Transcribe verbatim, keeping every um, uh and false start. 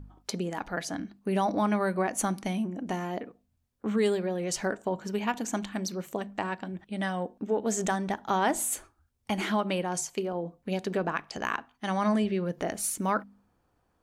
to be that person. We don't want to regret something that really, really is hurtful, because we have to sometimes reflect back on, you know, what was done to us and how it made us feel. We have to go back to that. And I want to leave you with this. Mark